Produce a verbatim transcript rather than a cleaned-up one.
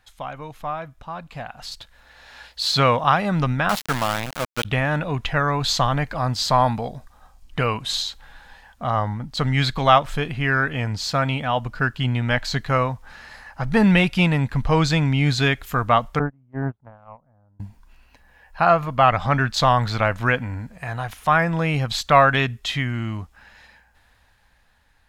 five oh five podcast. So I am the mastermind of the Dan Otero Sonic Ensemble, DOS. Um, it's a musical outfit here in sunny Albuquerque, New Mexico. I've been making and composing music for about thirty years now and have about one hundred songs that I've written. And I finally have started to